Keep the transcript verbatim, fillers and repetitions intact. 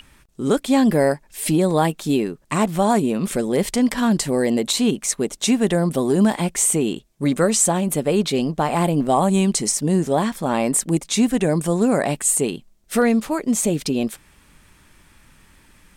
Look younger, feel like you. Add volume for lift and contour in the cheeks with Juvederm Voluma X C. Reverse signs of aging by adding volume to smooth laugh lines with Juvederm Volure X C. For important safety information,